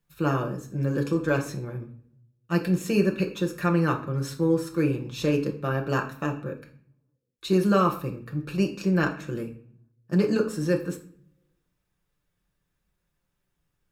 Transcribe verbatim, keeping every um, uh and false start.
flowers in the little dressing room. I can see the pictures coming up on a small screen shaded by a black fabric. She is laughing completely naturally, and it looks as if the